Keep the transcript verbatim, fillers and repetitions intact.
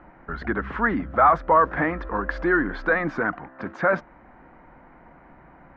Get a free Valspar paint or exterior stain sample to test